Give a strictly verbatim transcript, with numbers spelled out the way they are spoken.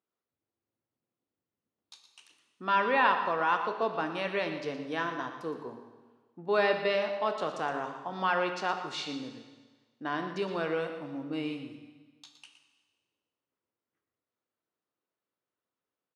Maria kọrọ akụkọ banyere njem ya na Togo, bụ ebe ọ chọtara ọmarịcha osimiri na ndị nwere omume enyi.